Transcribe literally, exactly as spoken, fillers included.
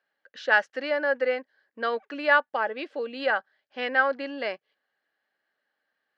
शास्त्रीय नदरेन नौक्लिया पार्विफोलिया हें नांव दिल्लें.